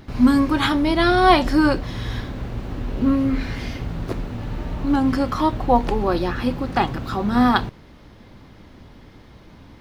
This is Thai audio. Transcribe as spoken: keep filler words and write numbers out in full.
มึงกูทำไม่ได้คือมึงคือครอบครัวกูอะอยากให้กูแต่งกับเขามาก